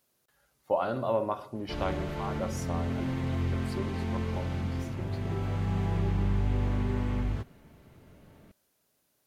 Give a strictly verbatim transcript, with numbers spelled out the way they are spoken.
Vor allem aber machten die steigenden Fahrgastzahlen eine Komplikation des Conformity-Systems notwendig.